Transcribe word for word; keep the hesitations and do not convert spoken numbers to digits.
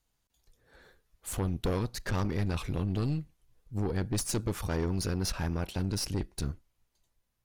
Von dort kam er nach London, wo er bis zur Befreiung seines Heimatlandes lebte.